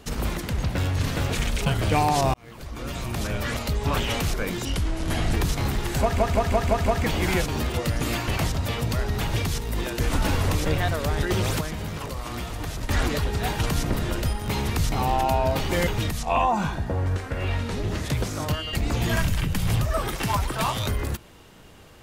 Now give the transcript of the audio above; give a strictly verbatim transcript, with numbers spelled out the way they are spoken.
Dog. Face. Fuck, fuck, fuck, fuck, fuck, fucking idiot. They had a Ryan. Oh, dude. Oh.